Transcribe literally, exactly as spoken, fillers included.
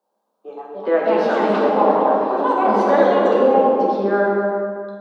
You know, did I do something? It's very intimidating to hear